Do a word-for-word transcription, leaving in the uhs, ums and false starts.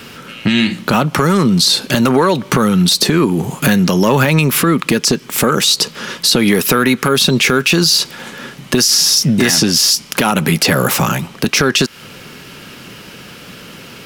Mm. God prunes, and the world prunes too, and the low-hanging fruit gets it first. So your thirty-person churches, this yeah. this has got to be terrifying. The churches.